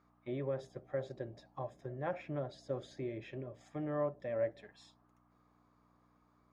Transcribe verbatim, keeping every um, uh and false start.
He was the president of the National Association of Funeral Directors.